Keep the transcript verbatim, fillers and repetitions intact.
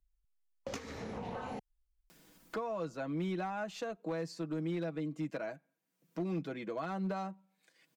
Cosa mi lascia questo duemilaventitré? Punto di domanda.